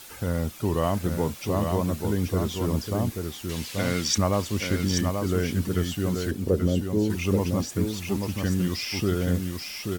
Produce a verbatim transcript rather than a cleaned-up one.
tura wyborcza była na tyle interesująca, znalazło się w niej tyle interesujących fragmentów, że można z tym współczuciem już